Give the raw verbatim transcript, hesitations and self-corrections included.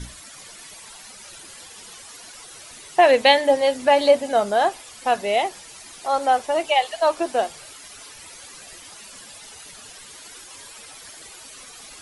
Tabii benden ezberledin onu. Tabii. Ondan sonra geldin okudun.